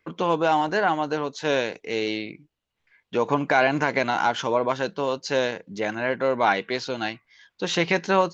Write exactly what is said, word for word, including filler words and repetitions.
করতে হবে আমাদের আমাদের হচ্ছে এই যখন কারেন্ট থাকে না আর সবার বাসায় তো হচ্ছে জেনারেটর বা আইপিএসও নাই, তো সেক্ষেত্রে হচ্ছে